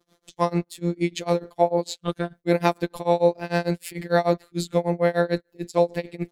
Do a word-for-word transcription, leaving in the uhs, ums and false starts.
respond to each other calls. Okay. We're gonna have to call and figure out who's going where. It, it's all taking